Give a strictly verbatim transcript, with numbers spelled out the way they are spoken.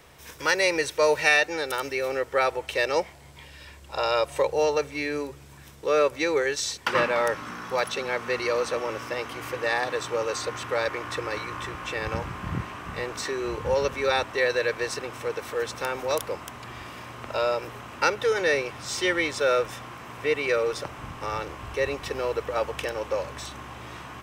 My name is Bo Haddon, and I'm the owner of Bravo Kennel. Uh, for all of you loyal viewers that are watching our videos, I want to thank you for that, as well as subscribing to my YouTube channel. And to all of you out there that are visiting for the first time, welcome. Um, I'm doing a series of videos on getting to know the Bravo Kennel dogs.